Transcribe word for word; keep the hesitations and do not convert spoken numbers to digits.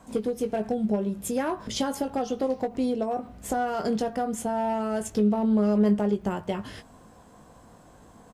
instituții precum poliția și astfel cu ajutorul copiilor să încercăm să schimbăm mentalitatea.